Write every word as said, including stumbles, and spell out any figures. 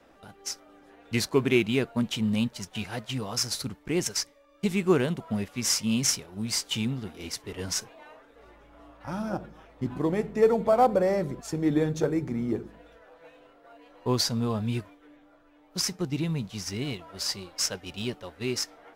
Descobriria continentes de radiosas surpresas, revigorando com eficiência o estímulo e a esperança. Ah, e prometeram para breve semelhante alegria. Ouça, meu amigo, você poderia me dizer, você saberia talvez,